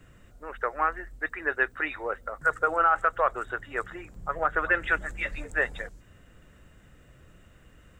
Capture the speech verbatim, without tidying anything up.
Nu știu, acum am zis, depinde de frigul ăsta. Săptămâna asta toată o să fie frig. Acum să vedem ce o să fie din zece.